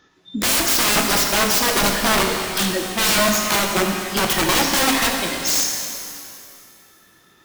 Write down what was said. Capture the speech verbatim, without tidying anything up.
This song was also included in the band's album Introducing Happiness.